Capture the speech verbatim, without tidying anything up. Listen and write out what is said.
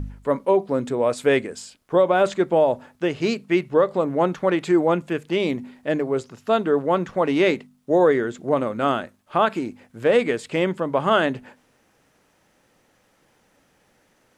from Oakland to Las Vegas. Pro basketball, the Heat beat Brooklyn one twenty-two to one fifteen, and it was the Thunder one twenty-eight, Warriors one oh nine. Hockey, Vegas came from behind